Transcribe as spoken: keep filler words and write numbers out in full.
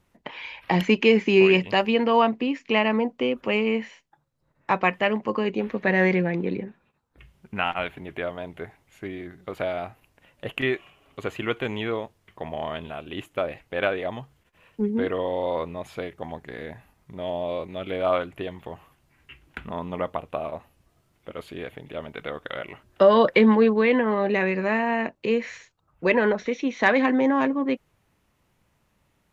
Así que si Oye, estás viendo One Piece, claramente puedes apartar un poco de tiempo para ver Evangelion. nada, definitivamente. Sí, o sea, es que, o sea, sí lo he tenido como en la lista de espera, digamos, Ujú. pero no sé, como que no, no le he dado el tiempo, no, no lo he apartado, pero sí, definitivamente tengo que verlo. Oh, es muy bueno, la verdad es, bueno, no sé si sabes al menos algo de